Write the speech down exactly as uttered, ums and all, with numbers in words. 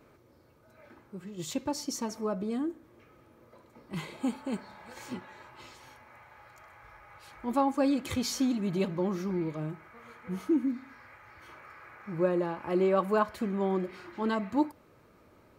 Je ne sais pas si ça se voit bien. On va envoyer Chrissy lui dire bonjour. Voilà, allez, au revoir tout le monde. On a beaucoup...